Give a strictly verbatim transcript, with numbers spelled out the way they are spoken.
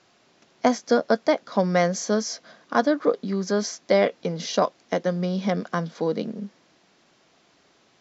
as the attack commences other road users stared in shock at the mayhem unfolding